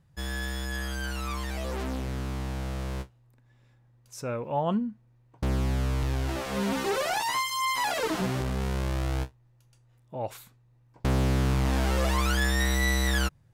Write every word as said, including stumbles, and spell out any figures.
So on. Off.